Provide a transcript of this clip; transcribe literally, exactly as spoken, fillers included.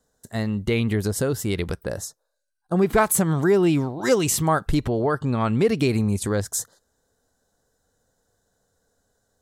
and dangers associated with this. And we've got some really, really smart people working on mitigating these risks.